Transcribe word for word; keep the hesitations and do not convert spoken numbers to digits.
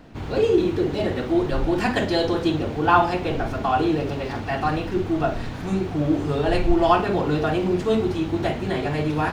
เฮ้ยตื่นเต้นเดี๋ยวกูเดี๋ยวกูถ้าเกิดเจอตัวจริงเดี๋ยวกูเล่าให้เป็นแบบสตอรี่เลยกันเลยครับแต่ตอนนี้คือกูแบบมึงกูเหออะไรกูร้อนไปหมดเลยตอนนี้มึงช่วยกูทีกูแต่งที่ไหนยังไงดีวะ